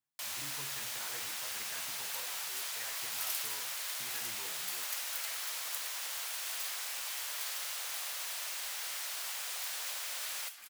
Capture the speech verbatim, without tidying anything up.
Il gruppo centrale di fabbricati popolari era chiamato Spina di Borgio.